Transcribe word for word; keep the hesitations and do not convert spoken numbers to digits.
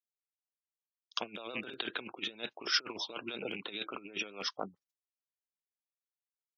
Андагы бер төркем күзәнәк күрше рухлар белән элемтәгә керүгә җайлашкан.